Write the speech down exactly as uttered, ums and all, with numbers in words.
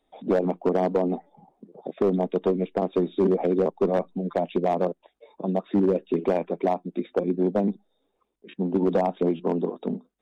gyermekkorában, ha fölmondható, hogy most pászai szőlőhelyre, akkor a Munkácsi várat, annak szilvettjét lehetett látni tiszta időben, és mindig oda átra is gondoltunk.